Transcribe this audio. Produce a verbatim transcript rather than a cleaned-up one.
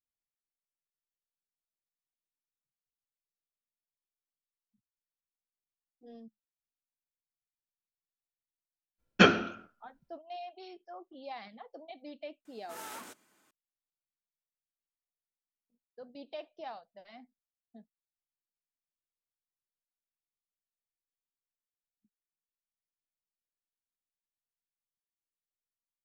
हम्म। और तुमने भी तो किया है ना, तुमने बीटेक किया होगा। तो बीटेक क्या होता है? हम्म।